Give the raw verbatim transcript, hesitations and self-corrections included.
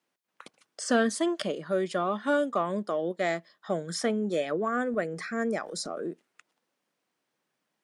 上星期去咗香港島嘅洪聖爺灣泳灘游水